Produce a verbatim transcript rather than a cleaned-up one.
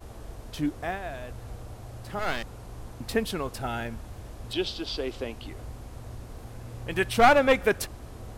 to add time, intentional time, just to say thank you. And to try to make the time